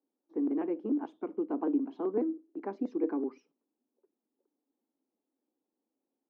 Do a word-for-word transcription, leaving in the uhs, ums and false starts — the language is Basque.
denarekin aspertuta baldin bazaude, ikasi zure kabuz.